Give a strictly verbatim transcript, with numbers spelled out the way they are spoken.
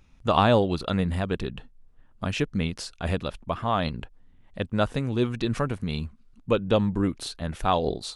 The isle was uninhabited. My shipmates I had left behind, and nothing lived in front of me but dumb brutes and fowls.